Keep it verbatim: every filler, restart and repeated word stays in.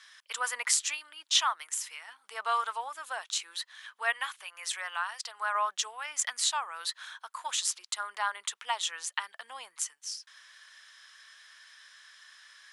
It was an extremely charming sphere, the abode of all the virtues, where nothing is realized and where all joys and sorrows are cautiously toned down into pleasures and annoyances.